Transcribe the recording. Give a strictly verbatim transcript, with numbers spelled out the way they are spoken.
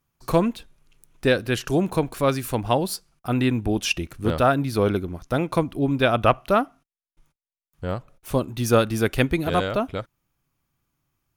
kommt, der, der Strom kommt quasi vom Haus an den Bootssteg, wird ja. da in die Säule gemacht. Dann kommt oben der Adapter, ja. von dieser, dieser Camping-Adapter. Ja, ja, klar.